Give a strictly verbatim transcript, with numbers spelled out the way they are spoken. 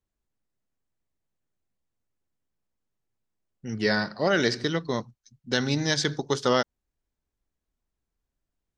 Ya, órale, es que loco. También hace poco estaba